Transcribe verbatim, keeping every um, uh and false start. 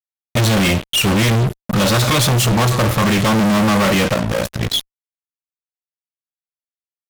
És a dir, sovint, les ascles són suports per fabricar una enorme varietat d'estris.